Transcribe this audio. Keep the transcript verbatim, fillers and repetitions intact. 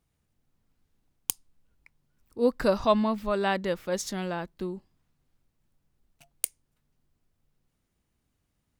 Woke xɔmevɔ la ɖe fesre la to.